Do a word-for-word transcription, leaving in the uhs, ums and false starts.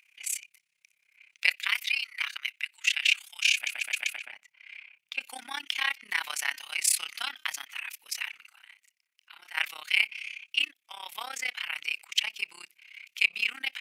رسید. به قدر این نغمه به گوشش خوش شد که گمان کرد نوازنده های سلطان از آن طرف گذر می کنند. اما در واقع این آواز پرنده کوچکی بود که بیرون